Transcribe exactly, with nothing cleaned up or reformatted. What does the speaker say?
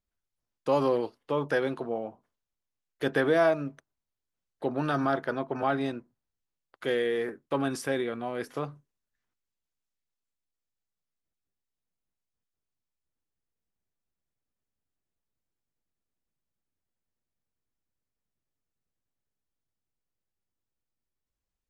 todo, todo te ven como, que te vean como una marca, ¿no? Como alguien que toma en serio, ¿no? Esto.